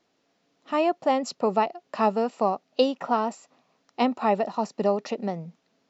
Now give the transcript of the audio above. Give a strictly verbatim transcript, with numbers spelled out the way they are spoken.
higher plans provide cover for A class and private hospital treatment